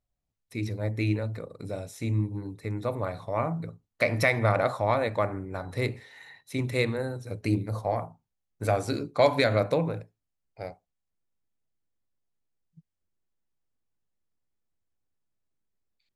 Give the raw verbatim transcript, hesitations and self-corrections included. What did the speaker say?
Thị trường i tê nó kiểu giờ xin thêm job ngoài khó lắm. Kiểu cạnh tranh vào đã khó rồi còn làm thêm, xin thêm á, giờ tìm nó khó. Giờ giữ có việc là tốt rồi. À,